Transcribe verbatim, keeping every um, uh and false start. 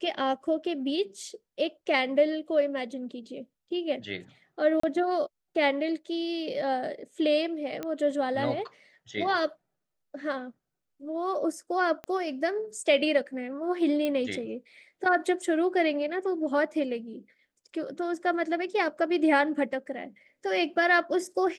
के आंखों के बीच एक कैंडल को इमेजिन कीजिए, ठीक है। जी और वो जो कैंडल की फ्लेम है, वो जो ज्वाला है, जी वो आप हाँ वो उसको आपको एकदम स्टेडी रखना है, वो हिलनी नहीं जी चाहिए। तो आप जब शुरू करेंगे ना तो बहुत हिलेगी, क्यों तो उसका मतलब है कि आपका भी ध्यान भटक रहा है। तो एक बार आप उसको